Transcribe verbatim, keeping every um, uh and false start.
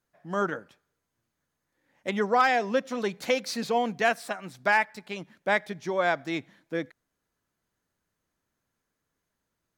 murdered. And Uriah literally takes his own death sentence back to King, back to Joab, the, the